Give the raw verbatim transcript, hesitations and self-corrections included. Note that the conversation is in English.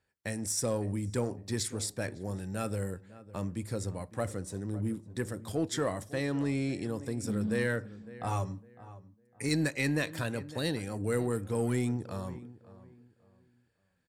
And so we don't disrespect one another um, because of our preference. And I mean, we different culture, our family, you know, things that are there um, in the, in that kind of planning on where we're going. Um,